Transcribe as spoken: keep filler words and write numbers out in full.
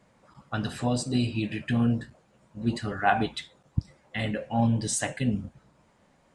On the first day he returned with her rabbit, and on the second